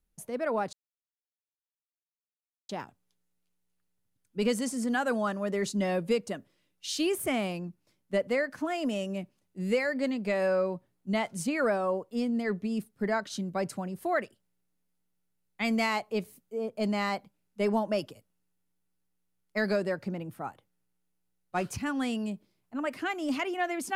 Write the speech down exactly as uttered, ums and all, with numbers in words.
They better watch out, because this is another one where there's no victim. She's saying that they're claiming they're going to go net zero in their beef production by twenty forty, and that if and that they won't make it. Ergo, they're committing fraud by telling. And I'm like, honey, how do you know there's not